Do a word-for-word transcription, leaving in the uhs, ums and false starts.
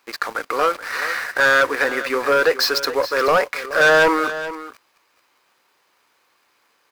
please comment below uh, with any of your verdicts as to what they like. Um,